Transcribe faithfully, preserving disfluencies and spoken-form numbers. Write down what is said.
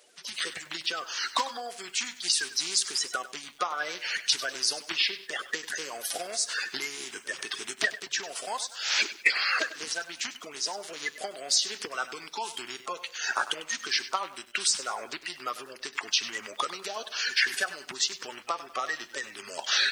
républicain. Comment veux-tu qu'ils se disent que c'est un pays pareil qui va les empêcher de perpétrer en France, les, de perpétrer, de perpétuer en France les habitudes qu'on les a envoyés prendre en Syrie pour la bonne cause de l'époque. Attendu que je parle de tout cela, en dépit de ma volonté de continuer mon coming out, je vais faire mon possible pour ne pas vous parler de peine de mort.